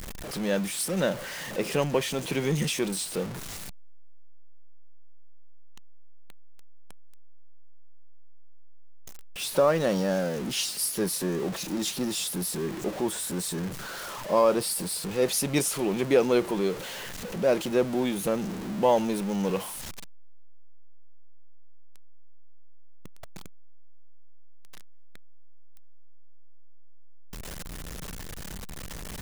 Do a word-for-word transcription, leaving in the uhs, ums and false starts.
Yani düşünsene. Ekran başına tribün yaşıyoruz işte. İşte aynen ya. İş sitesi, ilişki sitesi, okul sitesi, aile sitesi. Hepsi bir sıfır olunca bir anda yok oluyor. Belki de bu yüzden bağımlıyız bunlara.